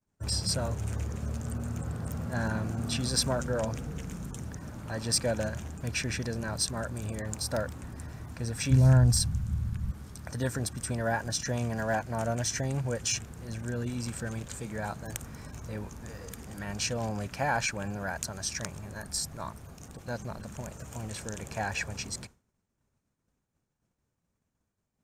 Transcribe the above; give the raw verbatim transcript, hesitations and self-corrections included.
So um, she's a smart girl. I just gotta make sure she doesn't outsmart me here and start, because if she learns the difference between a rat and a string and a rat not on a string, which is really easy for me to figure out, then they, uh, man, she'll only cache when the rat's on a string, and that's not that's not the point. The point is for her to cache when she's